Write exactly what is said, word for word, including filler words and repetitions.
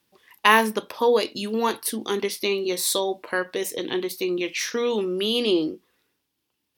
as the poet, you want to understand your soul purpose and understand your true meaning